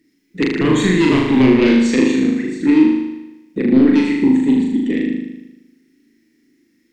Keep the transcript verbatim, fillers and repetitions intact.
The closer you got to the realization of history, the more difficult things became.